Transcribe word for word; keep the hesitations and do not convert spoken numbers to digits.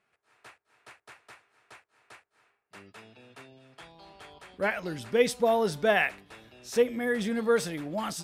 Rattlers baseball is back. Saint Mary's University wants